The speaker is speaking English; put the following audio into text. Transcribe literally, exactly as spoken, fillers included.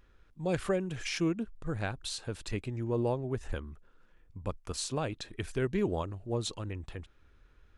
My friend should, perhaps, have taken you along with him, but the slight, if there be one, was unintentional.